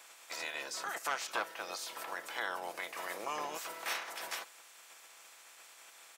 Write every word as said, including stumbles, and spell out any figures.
Easy it is. Our first step to this repair will be to remove